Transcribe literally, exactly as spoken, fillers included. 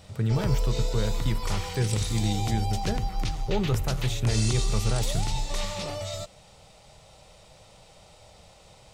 Понимаем, что такое актив, как Tezos или ю эс ди ти, он достаточно непрозрачен.